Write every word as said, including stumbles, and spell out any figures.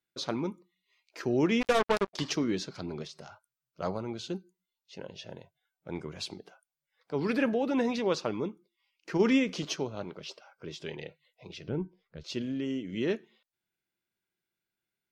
삶은 교리라고 하는 기초 위에서 갖는 것이다. 라고 하는 것은 지난 시간에 언급을 했습니다. 그러니까 우리들의 모든 행실과 삶은 교리에 기초한 것이다. 그리스도인의 행실은 그러니까 진리 위에